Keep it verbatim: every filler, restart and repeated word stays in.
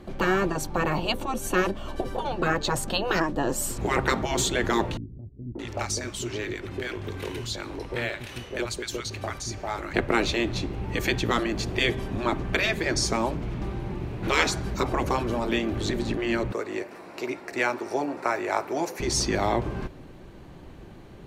para reforçar o combate às queimadas. O arcabouço legal que está sendo sugerido pelo doutor Luciano Lopé, pelas pessoas que participaram, é para a gente efetivamente ter uma prevenção. Nós aprovamos uma lei, inclusive de minha autoria, criando voluntariado oficial